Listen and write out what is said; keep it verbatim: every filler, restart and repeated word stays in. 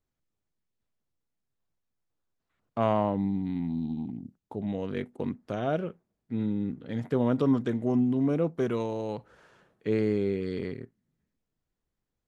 Am, como de contar, mm, en este momento no tengo un número, pero eh,